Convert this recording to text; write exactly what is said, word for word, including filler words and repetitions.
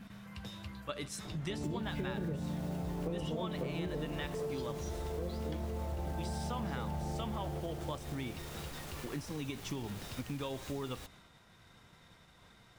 But it's this one that matters. This one and the next few levels. We somehow, somehow pull plus three. We'll instantly get two of them. We can go for the